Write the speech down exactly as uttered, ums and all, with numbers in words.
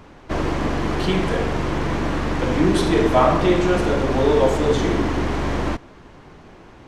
Keep them, but use the advantages that the world offers you.